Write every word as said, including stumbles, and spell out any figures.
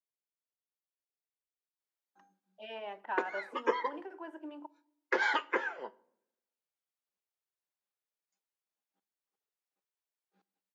É, cara, assim, a única coisa que me incomoda...